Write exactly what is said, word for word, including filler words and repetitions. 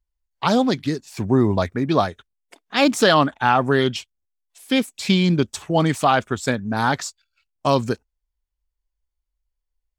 I only get through like maybe like, I'd say on average, fifteen to twenty-five percent max of the,